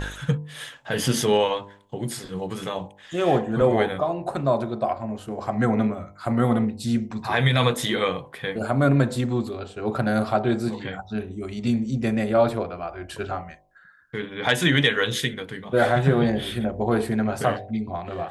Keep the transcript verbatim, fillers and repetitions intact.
还是说猴子？我不知道因为我觉得我会不会呢？刚困到这个岛上的时候，还没有那么还没有那么饥不择，还没那么饥饿对，，OK 还没有那么饥不择食，我可能还对自己还 OK，是有一定一点点要求的吧，对吃上面，对对对，还是有一点人性的，对吗？对，还是有点人性的，不会去那么丧心对。病狂，对吧？